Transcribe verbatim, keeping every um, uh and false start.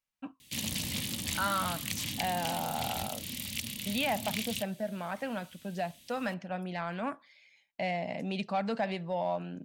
Ah, ehm, lì è partito Semper Mater, un altro progetto, mentre ero a Milano. Ehm, mi ricordo che avevo, mhmm